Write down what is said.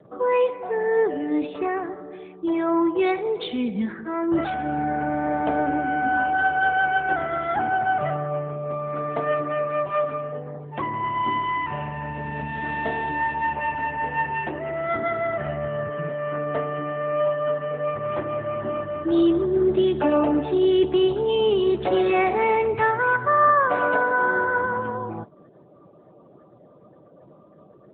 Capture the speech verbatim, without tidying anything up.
会四下有缘直航程，您的功绩比天大。